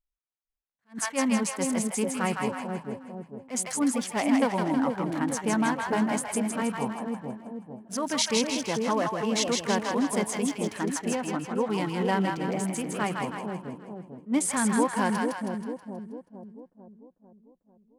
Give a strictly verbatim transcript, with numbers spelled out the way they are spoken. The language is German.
Transfer-News des S C Freiburg. Es tun sich Veränderungen auf dem Transfermarkt beim S C Freiburg. So bestätigt der VfB Stuttgart grundsätzlich den Transfer von Florian Müller mit dem S C Freiburg. Nissan Burkhardt